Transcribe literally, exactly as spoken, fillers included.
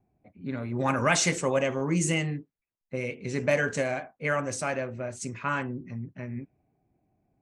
you know, you want to rush it for whatever reason? Is it better to err on the side of uh, simcha and, and, and